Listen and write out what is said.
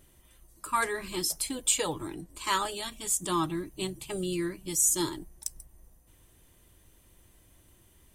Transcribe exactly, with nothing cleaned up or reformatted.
Carter has two children, Talia, his daughter, and Tamir, his son.